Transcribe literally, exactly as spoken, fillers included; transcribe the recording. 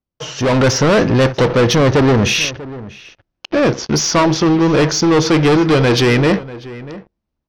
yongasını laptoplar için üretebilirmiş. Evet, biz Samsung'un Exynos'a geri döneceğini